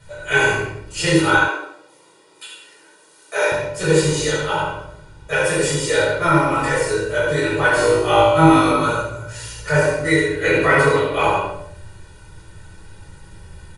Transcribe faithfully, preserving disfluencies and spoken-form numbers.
呃、宣传呃这个信息啊，呃这个信息啊，慢慢慢开始呃被人关注了啊，慢慢慢慢开始被人关注了啊。